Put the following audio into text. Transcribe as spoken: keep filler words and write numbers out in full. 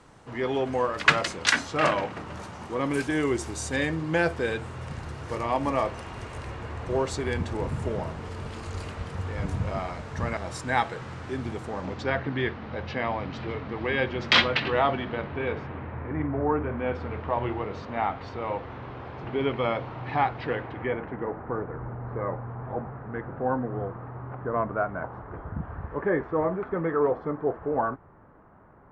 get a little more aggressive. So what I'm going to do is the same method, but I'm going to force it into a form and uh, trying to snap it into the form, which that can be a, a challenge. The, the way I just let gravity bent this, any more than this and it probably would have snapped. So it's a bit of a hat trick to get it to go further. So I'll make a form and we'll get on to that next. Okay, so I'm just going to make a real simple form.